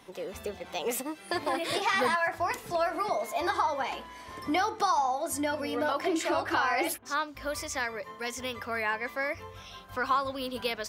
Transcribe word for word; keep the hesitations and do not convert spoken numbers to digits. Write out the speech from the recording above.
do stupid things. We have our fourth floor rules in the hallway. No balls, no remote, remote control, control cars. Tom Kosis, our re resident choreographer, for Halloween he gave us